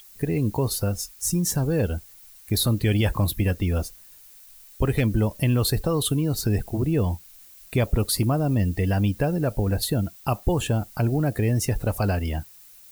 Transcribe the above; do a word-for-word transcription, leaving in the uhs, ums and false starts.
creen cosas sin saber que son teorías conspirativas. Por ejemplo, en los Estados Unidos se descubrió que aproximadamente la mitad de la población apoya alguna creencia estrafalaria.